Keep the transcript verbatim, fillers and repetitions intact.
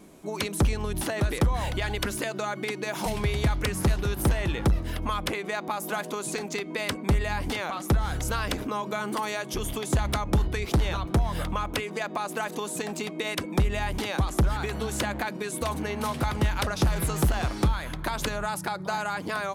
Могу им скинуть цепи. Я не преследую обиды, хоми, я преследую цели. Ма, привет, поздравь, твой сын теперь миллионер. Поздравь. Знаю их много, но я чувствую себя, как будто их нет. Ма, привет, поздравь, твой сын теперь миллионер. Поздравь. Веду себя как бездомный, но ко мне обращаются сэр. Ай. Каждый раз, когда роняю